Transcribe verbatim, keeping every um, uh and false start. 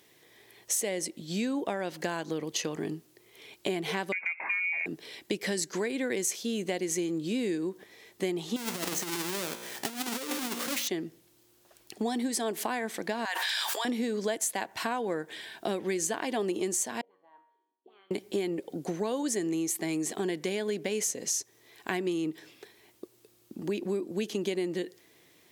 says, "You are of God, little children, and have a because greater is he that is in you than he that is in the world." An unwavering Christian, one who's on fire for God, one who lets that power uh, reside on the inside of them and, and grows in these things on a daily basis. I mean, we we, we can get into